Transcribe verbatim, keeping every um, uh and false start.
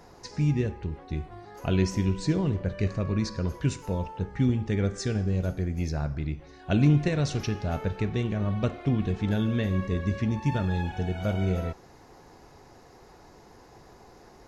Sfide a tutti, alle istituzioni perché favoriscano più sport, più integrazione vera per i disabili, all'intera società perché vengano abbattute finalmente e definitivamente le barriere